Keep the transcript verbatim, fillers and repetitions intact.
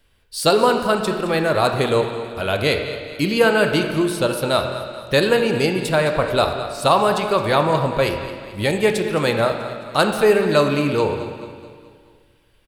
సల్మాన్ ఖాన్ చిత్రమైన రాధేలో, అలాగే ఇలియానా డిక్రూజ్ సరసన తెల్లని మేనిఛాయ పట్ల సామాజిక వ్యామోహంపై వ్యంగ్య చిత్రమైన అన్ఫెయిర్ అండ్ లవ్లీలో